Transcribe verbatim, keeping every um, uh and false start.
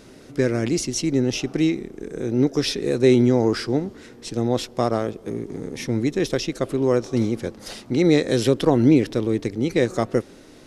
Për realist i cili në Shqipëri nuk është edhe i njohur shumë, sidomos para shumë vitesh, tash ka filluar të njihet. Ngimi e zotron mirë të lloj teknike, ka për